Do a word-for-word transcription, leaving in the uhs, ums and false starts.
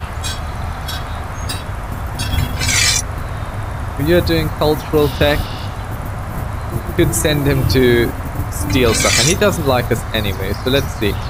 When you're doing cultural tech, you could send him to steal stuff, and he doesn't like us anyway, so let's see.